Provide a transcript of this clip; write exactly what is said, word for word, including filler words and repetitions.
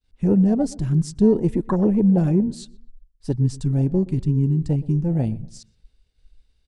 "He'll never stand still if you call him names," said Mister Rabel, getting in and taking the reins.